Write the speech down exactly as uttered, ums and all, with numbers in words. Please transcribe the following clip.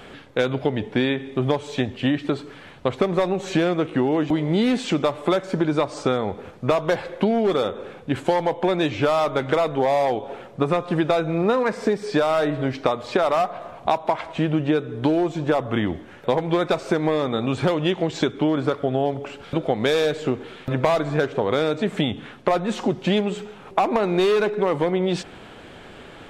é, no comitê, nos nossos cientistas. Nós estamos anunciando aqui hoje o início da flexibilização, da abertura de forma planejada, gradual, das atividades não essenciais no estado do Ceará a partir do dia doze de abril. Nós vamos, durante a semana, nos reunir com os setores econômicos do comércio, de bares e restaurantes, enfim, para discutirmos a maneira que nós vamos iniciar